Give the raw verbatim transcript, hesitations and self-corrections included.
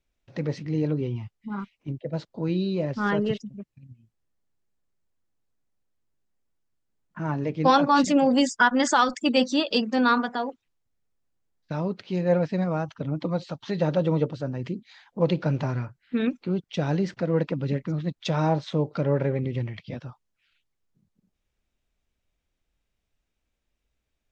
Basically ये लोग यही हैं, हाँ। इनके पास कोई हाँ, ऐसा ये तो है। सिस्टम नहीं। हाँ लेकिन कौन कौन अक्षय सी कुमार। मूवीज आपने साउथ की देखी है, एक दो नाम बताओ। साउथ की अगर वैसे मैं बात करूँ तो बस सबसे ज्यादा जो मुझे पसंद आई थी वो थी कंतारा, हम्म। क्योंकि चालीस करोड़ के बजट में उसने चार सौ करोड़ रेवेन्यू जनरेट किया था।